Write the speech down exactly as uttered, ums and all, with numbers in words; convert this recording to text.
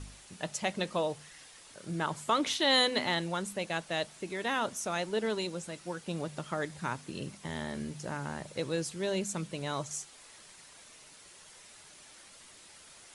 a technical malfunction. And once they got that figured out, so I literally was like working with the hard copy, and uh, it was really something else.